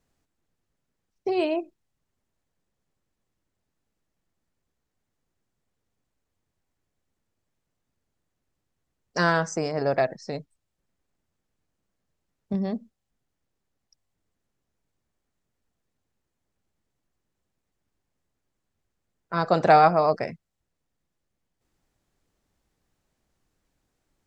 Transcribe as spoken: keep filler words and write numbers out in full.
Sí, ah, sí, el horario, sí. Ujú. Ah, con trabajo, ok.